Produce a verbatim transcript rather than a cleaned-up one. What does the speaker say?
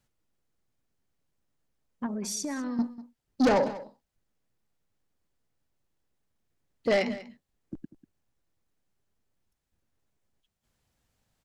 好像有，对，